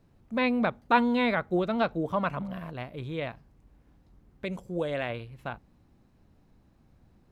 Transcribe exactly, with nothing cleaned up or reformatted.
แม่งแบบตั้งแง่กับกูตั้งกับกูเข้ามาทำงานแล้วไอ้เหี้ยเป็นคุยอะไรสัตว์